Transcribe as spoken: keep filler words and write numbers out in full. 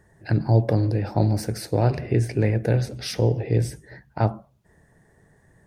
An openly homosexual, his letters show his